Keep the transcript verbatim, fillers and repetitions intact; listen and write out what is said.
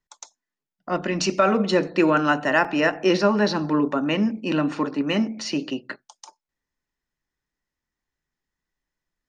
El principal objectiu en la teràpia és el desenvolupament i l'enfortiment psíquic.